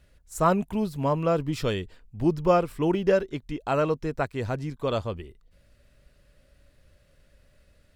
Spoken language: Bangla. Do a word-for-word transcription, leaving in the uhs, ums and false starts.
সানক্রুজ মামলার বিষয়ে বুধবার ফ্লোরিডার একটি আদালতে তাকে হাজির করা হবে।